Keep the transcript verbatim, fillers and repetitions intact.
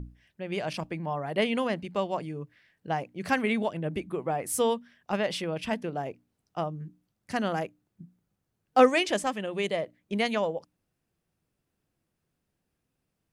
maybe a shopping mall, right? Then you know when people walk, you like you can't really walk in a big group, right? So after that, she will try to like um kind of like arrange herself in a way that in the end you all will walk